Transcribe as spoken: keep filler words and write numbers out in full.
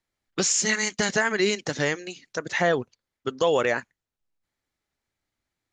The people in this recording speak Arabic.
بس يعني انت هتعمل ايه؟ انت فاهمني، انت بتحاول، بتدور يعني.